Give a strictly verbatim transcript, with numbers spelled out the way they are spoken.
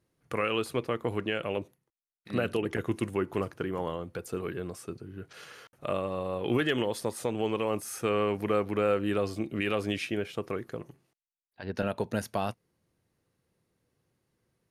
Projeli jsme to jako hodně, ale ne tolik jako tu dvojku, na který máme pět set hodin asi, takže uh, uvidím, no, snad snad Wonderlands uh, bude, bude výraz, výraznější než ta trojka, no. A tě to nakopne spát?